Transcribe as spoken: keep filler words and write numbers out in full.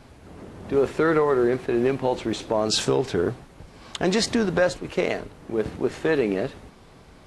do a third order infinite impulse response filter, and just do the best we can with, with fitting it.